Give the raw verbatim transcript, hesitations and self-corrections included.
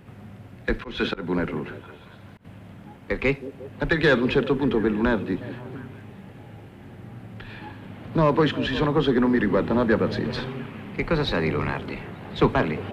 E forse sarebbe un errore. Perché? Ma perché ad un certo punto per Lunardi... No, poi scusi, sono cose che non mi riguardano, abbia pazienza. Che cosa sa di Lunardi? Su, parli.